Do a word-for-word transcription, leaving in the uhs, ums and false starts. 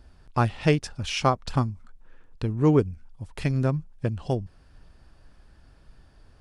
I hate a sharp tongue, the ruin of kingdom and home.